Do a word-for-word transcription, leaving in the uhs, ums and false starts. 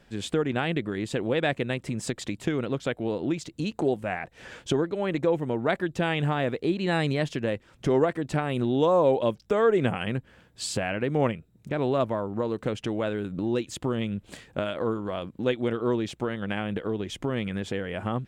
It's thirty-nine degrees, set way back in nineteen sixty-two, and it looks like we'll at least equal that. So we're going to go from a record-tying high of eighty-nine yesterday to a record-tying low of thirty-nine Saturday morning. Gotta love our roller coaster weather, late spring, uh, or uh, late winter, early spring, or now into early spring in this area, huh?